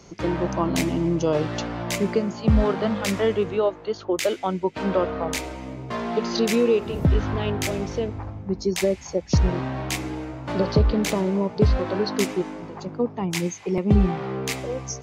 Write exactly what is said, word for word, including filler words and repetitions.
you can book online and enjoy it. You can see more than one hundred reviews of this hotel on booking dot com. Its review rating is nine point seven, which is exceptional. The check-in time of this hotel is two p m The checkout time is eleven a m